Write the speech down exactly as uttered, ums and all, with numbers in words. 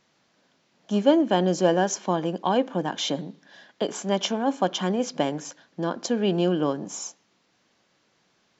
given Venezuela's falling oil production, it's natural for Chinese banks not to renew loans